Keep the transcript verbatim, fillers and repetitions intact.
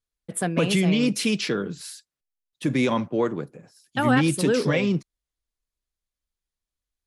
It's amazing. But you need teachers to be on board with this. You oh, need absolutely. to train